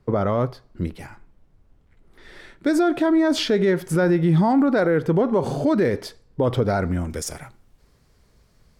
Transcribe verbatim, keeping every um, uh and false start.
برات میگم. بذار کمی از شگفت زدگی هام رو در ارتباط با خودت با تو در میان بذارم.